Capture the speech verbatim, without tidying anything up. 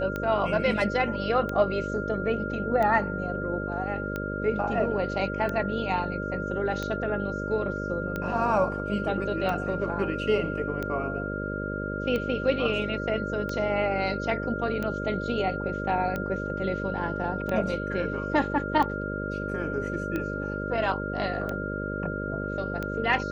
Lo so, vabbè, ma Gianni, io ho vissuto ventidue anni a Roma, eh. ventidue, cioè è casa mia, nel senso l'ho lasciata l'anno scorso, non Ah, ho capito, tanto quindi ah, tempo è proprio fa. recente come cosa. Sì, sì, quindi Forse. nel senso c'è, c'è anche un po' di nostalgia in questa, in questa telefonata tra Eh, me ci e te. credo, ci credo, sì, sì. Però, eh, insomma, si lascia